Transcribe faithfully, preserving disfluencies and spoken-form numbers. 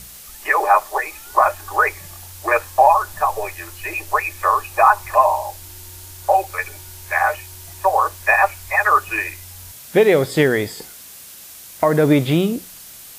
You have reached Russ Grease with R W C research dot com. Open dash source dash energy. Video series R W G